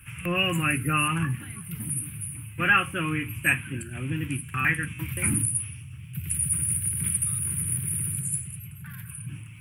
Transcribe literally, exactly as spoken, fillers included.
Oh my god. What else are we expecting? Are we going to be tied or something?